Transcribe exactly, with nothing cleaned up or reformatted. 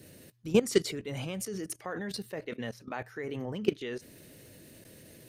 The Institute enhances its partners' effectiveness by creating linkages